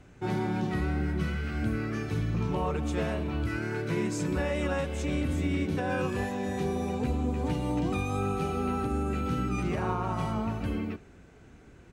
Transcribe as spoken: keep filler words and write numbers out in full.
Morče, ty jsi nejlepší přítel můj. Já